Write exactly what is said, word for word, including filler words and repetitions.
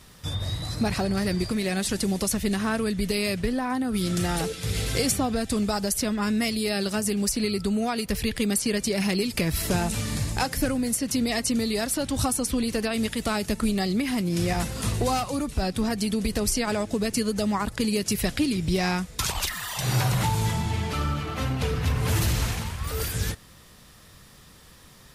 مرحبا وأهلا بكم إلى نشرة منتصف النهار، والبداية بالعناوين. إصابات بعد استعمال الغاز المسيل للدموع لتفريق مسيرة أهالي الكف. أكثر من ستمائة مليار ستخصص لتدعيم قطاع التكوين المهني. وأوروبا تهدد بتوسيع العقوبات ضد معرقلي اتفاق ليبيا.